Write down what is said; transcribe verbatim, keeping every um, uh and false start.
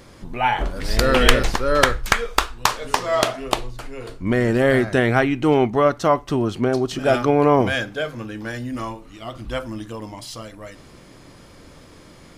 Black. Yes, man. sir. Yes, sir. Yes, sir. What's good? Man, everything. How you doing, bro? Talk to us, man. What you man, got going on? Man, definitely, man. You know, y'all can definitely go to my site right